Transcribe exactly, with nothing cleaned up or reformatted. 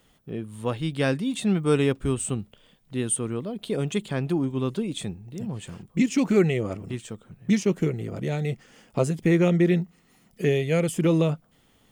e, vahiy geldiği için mi böyle yapıyorsun diye soruyorlar ki önce kendi uyguladığı için, değil mi hocam? Birçok örneği var bunun. Birçok örneği. Birçok örneği var. Yani Hazreti Peygamber'in e, ya Resulallah